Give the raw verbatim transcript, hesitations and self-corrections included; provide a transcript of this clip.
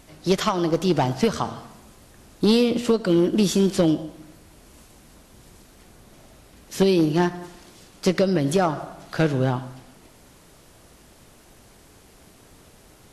一套那个地板最好。人说更立心宗，所以你看，这根本教可主要。